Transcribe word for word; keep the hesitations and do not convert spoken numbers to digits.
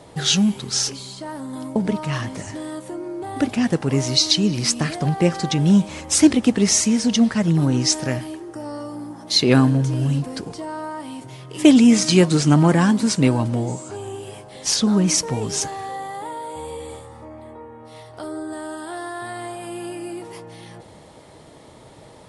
juntos. Obrigada. Obrigada por existir e estar tão perto de mim sempre que preciso de um carinho extra. Te amo muito. Feliz Dia dos Namorados, meu amor. Sua esposa.